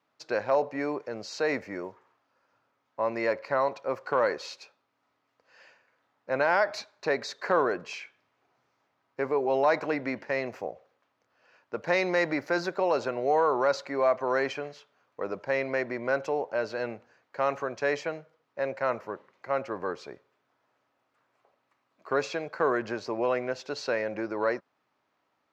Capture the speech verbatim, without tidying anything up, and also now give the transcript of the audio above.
to help you and save you on the account of Christ. An act takes courage if it will likely be painful. The pain may be physical, as in war or rescue operations, or the pain may be mental, as in confrontation and controversy. Christian courage is the willingness to say and do the right